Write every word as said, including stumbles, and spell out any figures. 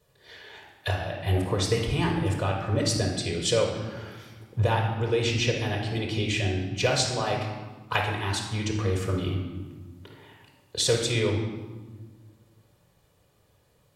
Uh, and of course they can, if God permits them to. So that relationship and that communication, just like I can ask you to pray for me, so too